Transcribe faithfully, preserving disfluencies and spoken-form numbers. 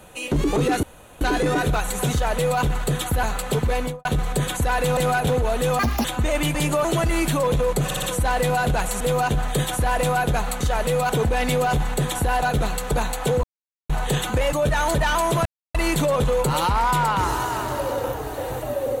Oya sáré wá gbà sísí ṣàlé wá sá gbogbo ẹni wá sáré wá gbó wọlé wá baby bí go wọ́n ní kòtò sáré wá gbà sísí wá sáré wá gbà ṣàlé wá gbogbo ẹni wá sáré wá gbà gbà ó wá baby go down down wọ́n ní kòtò.